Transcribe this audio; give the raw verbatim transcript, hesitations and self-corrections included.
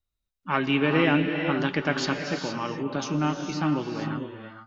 Aldi berean, aldaketak sartzeko malgutasuna izango duena.